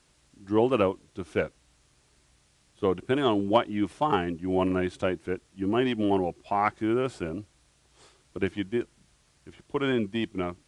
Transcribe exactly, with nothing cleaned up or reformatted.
drilled it out to fit. So depending on what you find, you want a nice tight fit. You might even want to epoxy this in, but if you did, if you put it in deep enough,